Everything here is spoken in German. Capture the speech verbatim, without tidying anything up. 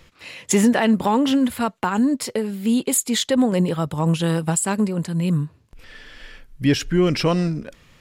Sie sind ein Branchenverband. Wie ist die Stimmung in Ihrer Branche? Was sagen die Unternehmen? Wir spüren schon